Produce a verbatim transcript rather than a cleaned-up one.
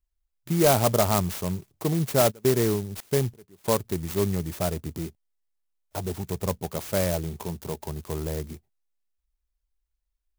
Tia Abrahamson comincia ad avere un sempre più forte bisogno di fare pipì. Ha bevuto troppo caffè all'incontro con i colleghi.